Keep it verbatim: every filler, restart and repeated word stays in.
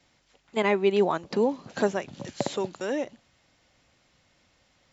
and I really want to cause like it's so good